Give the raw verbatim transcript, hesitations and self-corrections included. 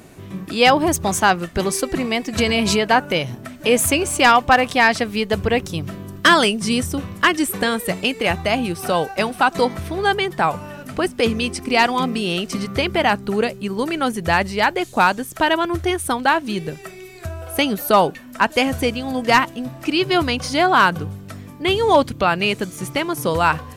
e é o responsável pelo suprimento de energia da Terra, essencial para que haja vida por aqui. Além disso, a distância entre a Terra e o Sol é um fator fundamental, pois permite criar um ambiente de temperatura e luminosidade adequadas para a manutenção da vida. Sem o Sol, a Terra seria um lugar incrivelmente gelado. Nenhum outro planeta do Sistema Solar